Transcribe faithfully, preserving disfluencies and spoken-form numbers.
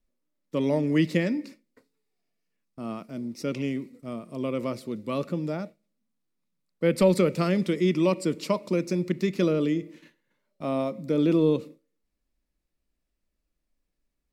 the long weekend, uh, and certainly uh, a lot of us would welcome that. But it's also a time to eat lots of chocolates, and particularly uh, the little